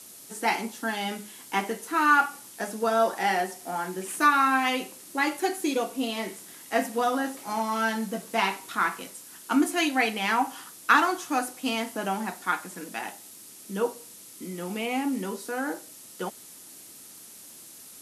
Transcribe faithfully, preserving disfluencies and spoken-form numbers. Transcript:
satin trim at the top as well as on the side, like tuxedo pants, as well as on the back pockets. I'm going to tell you right now, I don't trust pants that don't have pockets in the back. Nope. No ma'am, no sir.